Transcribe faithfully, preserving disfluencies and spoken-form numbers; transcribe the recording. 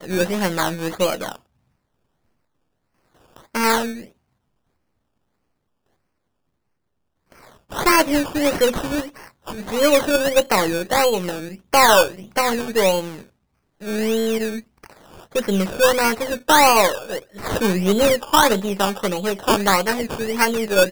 也是很难止渴的。嗯，夏天去的时候，其实只有说那个导游带我们到到那种，嗯，就怎么说呢，就是到属于那一块的地方可能会看到，但是其实它那个